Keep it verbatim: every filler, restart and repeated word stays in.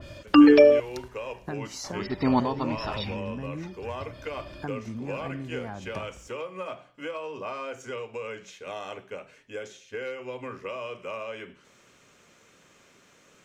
Hoje tem uma nova mensagem.